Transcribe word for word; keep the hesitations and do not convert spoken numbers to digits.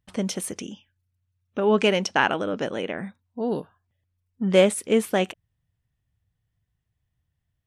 authenticity. But we'll get into that a little bit later. Ooh. This is like